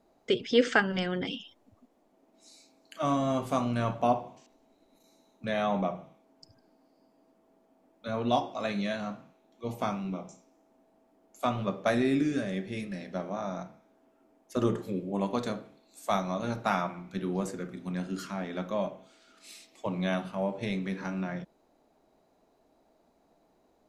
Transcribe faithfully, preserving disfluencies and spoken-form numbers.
ติพี่ฟังแนวไหนเอ่อฟังแนวป๊อปแนวแบบแนวล็อกอะไรเงี้ยครับก็ฟังแบบฟังแบบไปเรื่อยๆเพลงไหนแบบว่าสะดุดหูเราก็จะฟังแล้วก็จะตามไปดูว่าศิลปินคนนี้คือใครแล้วก็ผลงานเขาว่าเพลงไปทางไหน